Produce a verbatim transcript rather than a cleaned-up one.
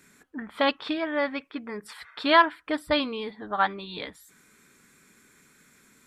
Lfakir ad k-id-nettfekkiṛ efk-as ayen i tebɣa nneyya-s.